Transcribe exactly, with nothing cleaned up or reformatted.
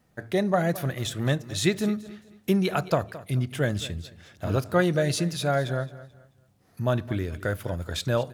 herkenbaarheid van een instrument zit hem in die attack, in die transients. Nou, dat kan je bij een synthesizer manipuleren, kan je veranderen, kan je snel